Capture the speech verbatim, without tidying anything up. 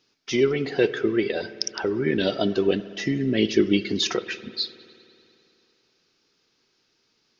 During her career, Haruna underwent two major reconstructions.